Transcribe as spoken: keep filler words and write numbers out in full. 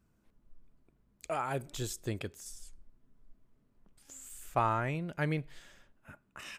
I just think it's fine. I mean,